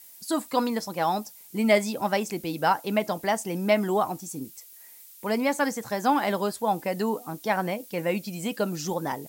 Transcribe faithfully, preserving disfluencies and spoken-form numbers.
Sauf qu'en mille neuf cent quarante, les nazis envahissent les Pays-Bas et mettent en place les mêmes lois antisémites. Pour l'anniversaire de ses treize ans, elle reçoit en cadeau un carnet qu'elle va utiliser comme journal.